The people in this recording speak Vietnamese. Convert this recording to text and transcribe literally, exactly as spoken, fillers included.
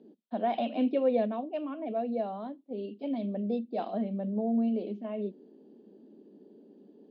Thật ra em em chưa bao giờ nấu cái món này bao giờ á, thì cái này mình đi chợ thì mình mua nguyên liệu sao vậy?